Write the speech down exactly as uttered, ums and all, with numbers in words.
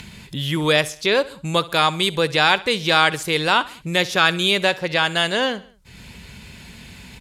US च मकामी बजार ते यार्ड सेलां नशानियें दा खजाना न।